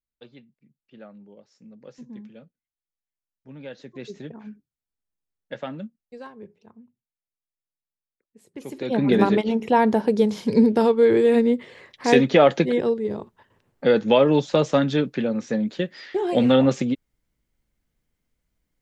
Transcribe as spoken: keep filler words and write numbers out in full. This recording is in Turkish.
basit bir plan bu aslında. Basit Hı bir hı. plan. Bunu Güzel bir gerçekleştirip plan. efendim Güzel bir plan. çok da Spesifik en yakın azından. gelecek. Benimkiler daha geniş, daha böyle hani her Seninki artık şeyi alıyor. evet varoluşsal sancı planı seninki. Ya hayır, Onlara nasıl gi-